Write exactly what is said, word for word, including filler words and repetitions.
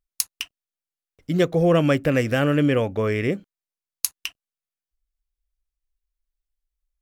inya kũhũra maita na ithano nĩ mĩrongo ĩrĩ.